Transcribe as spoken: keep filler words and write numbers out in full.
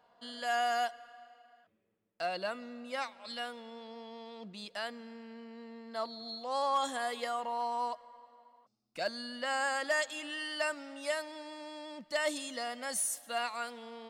ألم يعلم بأن الله يرى كلا لئن لم ينته لنسفعا